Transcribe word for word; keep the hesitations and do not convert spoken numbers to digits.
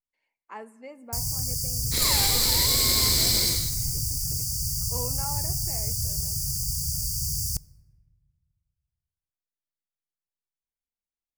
Às vezes bate um arrependimento ou na hora certa, né?